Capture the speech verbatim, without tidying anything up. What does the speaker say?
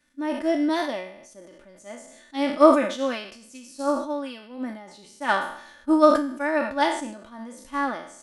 "My good mother," said the princess, "I am overjoyed to see so holy a woman as yourself, who will confer a blessing upon this palace.